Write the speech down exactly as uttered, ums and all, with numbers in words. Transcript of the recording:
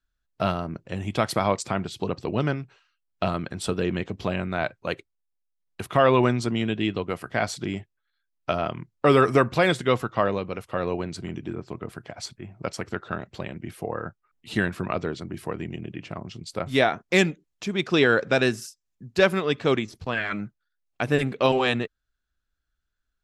Um, and he talks about how it's time to split up the women. Um, and so they make a plan that, like, if Carla wins immunity, they'll go for Cassidy. Um, or their their plan is to go for Carla, but if Carla wins immunity, they'll go for Cassidy. That's like their current plan before hearing from others and before the immunity challenge and stuff. Yeah. And to be clear, that is definitely Cody's plan. I think Owen